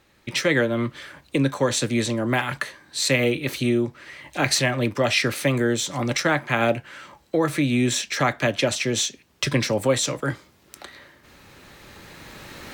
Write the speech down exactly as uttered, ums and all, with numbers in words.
trigger them in the course of using your Mac. Say if you accidentally brush your fingers on the trackpad, or if you use trackpad gestures to control VoiceOver.